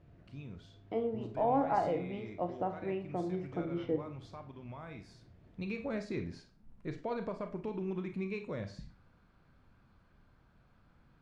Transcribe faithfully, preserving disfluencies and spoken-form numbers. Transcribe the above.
And we all are at risk of suffering from this condition. No sábado mais, ninguém conhece eles. Eles podem passar por todo mundo ali que ninguém conhece.